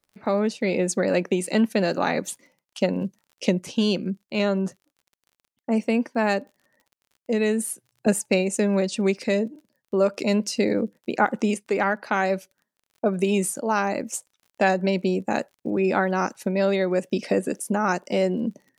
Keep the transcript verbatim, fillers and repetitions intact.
poetry is where like these infinite lives can can team. And I think that it is a space in which we could look into the art, these the archive of these lives that maybe that we are not familiar with because it's not in